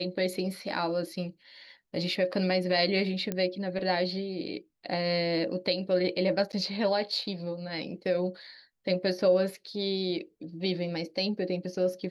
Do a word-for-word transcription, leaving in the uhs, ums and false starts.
tempo é essencial, assim. A gente vai ficando mais velho e a gente vê que, na verdade, é, o tempo ele, ele é bastante relativo, né? Então, tem pessoas que vivem mais tempo, tem pessoas que